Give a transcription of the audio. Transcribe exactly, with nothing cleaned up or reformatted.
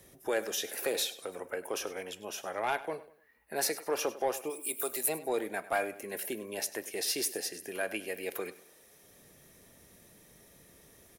που έδωσε χθες ο Ευρωπαϊκός Οργανισμός Φαρμάκων, ένας εκπρόσωπός του είπε ότι δεν μπορεί να πάρει την ευθύνη μιας τέτοιας σύστασης, δηλαδή για διαφορετική